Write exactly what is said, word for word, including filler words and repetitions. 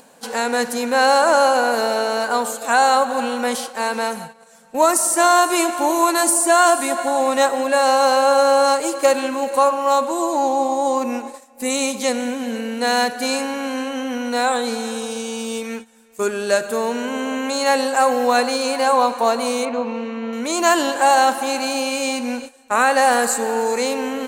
المشأمة ما أصحاب المشأمة والسابقون السابقون أولئك المقربون في جنات النعيم ثلة من الأولين وقليل من الآخرين على سور